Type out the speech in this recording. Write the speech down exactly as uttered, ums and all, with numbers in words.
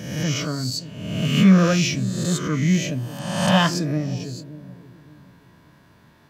insurance, accumulation, distribution, tax advantages.